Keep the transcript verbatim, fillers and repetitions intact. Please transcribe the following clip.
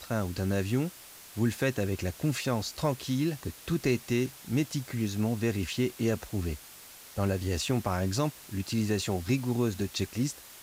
train ou d'un avion, vous le faites avec la confiance tranquille que tout a été méticuleusement vérifié et approuvé. Dans l'aviation, par exemple, l'utilisation rigoureuse de checklists